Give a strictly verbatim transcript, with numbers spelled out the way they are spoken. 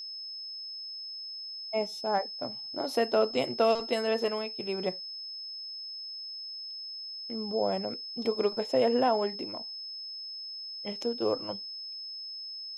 Exacto. No sé, todo tiene, todo tiene debe ser un equilibrio. Bueno, yo creo que esta ya es la última. Es tu turno.